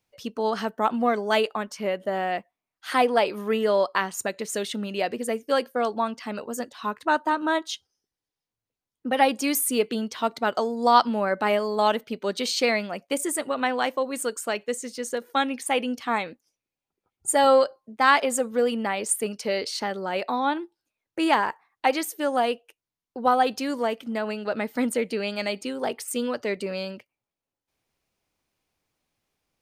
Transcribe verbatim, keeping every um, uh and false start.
people have brought more light onto the highlight reel aspect of social media because I feel like for a long time it wasn't talked about that much. But I do see it being talked about a lot more by a lot of people just sharing, like, this isn't what my life always looks like. This is just a fun, exciting time. So that is a really nice thing to shed light on. But yeah, I just feel like while I do like knowing what my friends are doing and I do like seeing what they're doing,